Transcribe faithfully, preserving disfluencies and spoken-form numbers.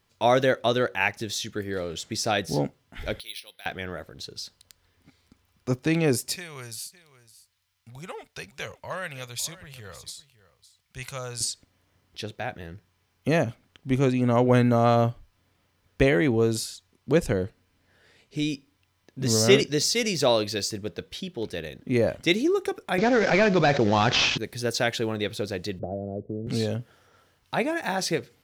are there other active superheroes besides well, occasional Batman references? The thing is, too, is we don't think there are any other superheroes because just Batman. Yeah, because you know when uh, Barry was with her, he the Remember? city the cities all existed, but the people didn't. Yeah. Did he look up? I gotta I gotta go back and watch because that's actually one of the episodes I did buy on iTunes. Yeah. I gotta ask if